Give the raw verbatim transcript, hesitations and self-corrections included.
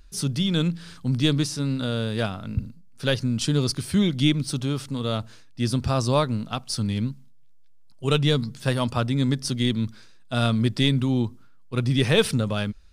zu dienen, um dir ein bisschen, äh, ja, ein, vielleicht ein schöneres Gefühl geben zu dürfen oder dir so ein paar Sorgen abzunehmen. Oder dir vielleicht auch ein paar Dinge mitzugeben, äh, mit denen du, oder die dir helfen dabei,